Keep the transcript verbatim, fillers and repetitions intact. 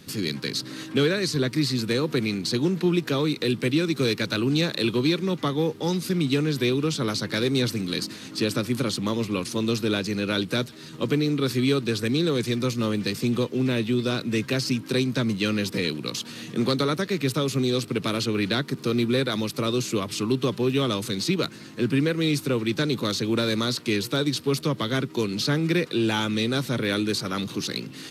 Accidentes. Novedades en la crisis de Opening. Según publica hoy el Periódico de Cataluña, el gobierno pagó once millones de euros a las academias de inglés. Si a esta cifra sumamos los fondos de la Generalitat, Opening recibió desde mil novecientos noventa y cinco una ayuda de casi treinta millones de euros. En cuanto al ataque que Estados Unidos prepara sobre Irak, Tony Blair ha mostrado su absoluto apoyo a la ofensiva. El primer ministro británico asegura además que está dispuesto a pagar con sangre la amenaza real de Saddam Hussein.